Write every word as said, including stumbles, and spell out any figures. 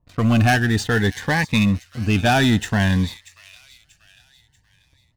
from when Hagerty started tracking the value trend